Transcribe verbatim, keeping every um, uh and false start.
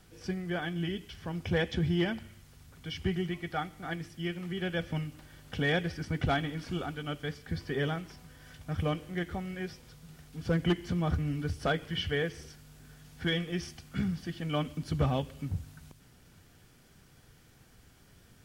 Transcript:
Singen wir ein Lied From Clare to Here. Das spiegelt die Gedanken eines Iren wider, der von Clare, das ist eine kleine Insel an der Nordwestküste Irlands, nach London gekommen ist, um sein Glück zu machen. Das zeigt, wie schwer es für ihn ist, sich in London zu behaupten.